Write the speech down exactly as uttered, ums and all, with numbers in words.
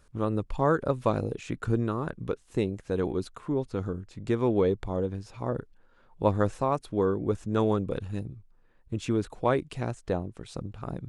But on the part of Violet, she could not but think that it was cruel to her to give away part of his heart, while her thoughts were with no one but him, and she was quite cast down for some time.